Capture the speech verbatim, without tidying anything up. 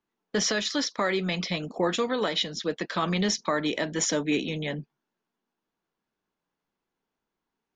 The Socialist Party maintained cordial relations with the Communist Party of the Soviet Union.